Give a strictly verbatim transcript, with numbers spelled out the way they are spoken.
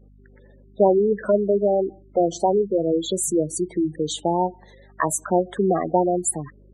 یعنی میخوام بگم داشتن گرایش سیاسی توی کشور از کار تو معدنم سخت.